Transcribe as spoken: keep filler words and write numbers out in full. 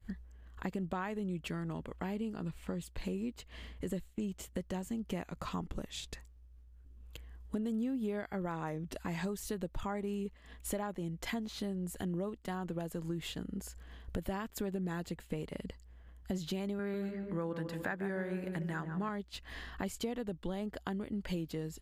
I can buy the new journal, but writing on the first page is a feat that doesn't get accomplished. When the new year arrived, I hosted the party, set out the intentions, and wrote down the resolutions, but that's where the magic faded. As January rolled into February and now March, I stared at the blank, unwritten pages,